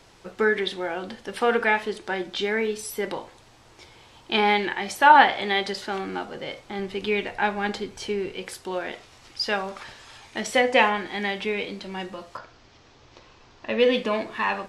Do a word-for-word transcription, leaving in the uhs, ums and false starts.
Birders World. The photograph is by Jerry Sibyl. And I saw it and I just fell in love with it and figured I wanted to explore it. So I sat down and I drew it into my book. I really don't have a